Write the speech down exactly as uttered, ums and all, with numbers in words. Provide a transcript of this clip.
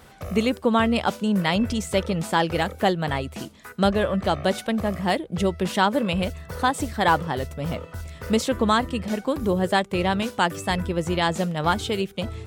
दिलीप कुमार ने अपनी बानवे सालगिरह कल मनाई थी, मगर उनका बचपन का घर जो पेशावर में है खासी खराब हालत में है। मिस्टर कुमार के घर को दो हज़ार तेरह में पाकिस्तान के वजीर आजम नवाज शरीफ ने